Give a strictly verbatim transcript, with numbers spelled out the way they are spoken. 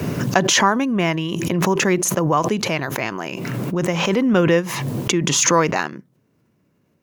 A charming Manny infiltrates the wealthy Tanner family with a hidden motive to destroy them.